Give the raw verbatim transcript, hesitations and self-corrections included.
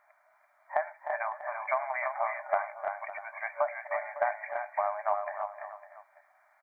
Hence, Hamilton strongly opposed that which was reflected in his actions while in office.